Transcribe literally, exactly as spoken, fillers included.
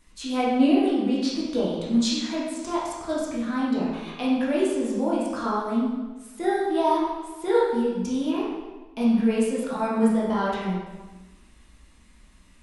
She had nearly reached the gate when she heard steps close behind her and Grace's voice calling, "Sylvia, Sylvia, dear," and Grace's arm was about her.